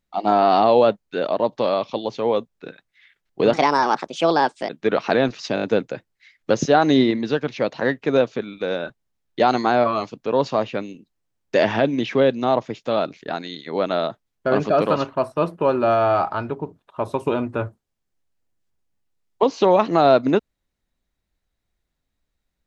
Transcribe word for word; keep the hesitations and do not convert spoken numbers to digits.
انا اهوت قربت اخلص اهوت وداخل انا مرحله الشغل في در- حاليا في سنه ثالثه. بس يعني مذاكر شويه حاجات كده في ال يعني معايا وانا في الدراسه عشان تأهلني شويه ان اعرف اشتغل يعني وانا طب وانا في انت اصلا الدراسه. اتخصصت ولا عندكم بتتخصصوا امتى؟ بص هو احنا